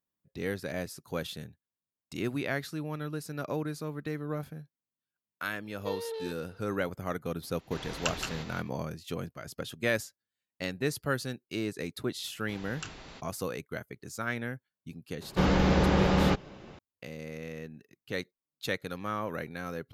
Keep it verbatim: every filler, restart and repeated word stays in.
dares to ask the question, did we actually want to listen to Otis over David Ruffin? I am your host, the hood rat with the heart of gold himself, Cortez Washington, and I'm always joined by a special guest. And this person is a Twitch streamer, also a graphic designer. You can catch them on Twitch and checking them out right now. They're